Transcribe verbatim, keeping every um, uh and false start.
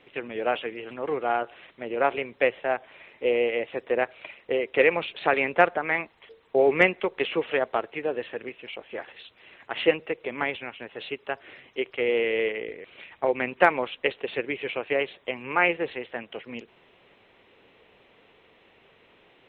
mejorar servicios no rural, mellorar limpeza, eh, etcétera. Eh, queremos salientar tamén o aumento que sufre a partida de servicios sociales. A xente que máis nos necesita e que aumentamos estes servicios sociais en máis de seiscentos mil